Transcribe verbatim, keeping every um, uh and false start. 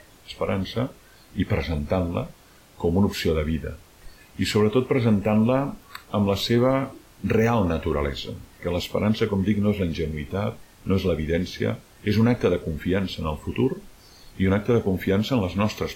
esperança, i presentant-la com una opció de vida. I sobretot presentant-la amb la seva real naturalesa, que l'esperança, com dic, no és la ingenuïtat, no és l'evidència, és un acte de confiança en el futur i un acte de confiança en les nostres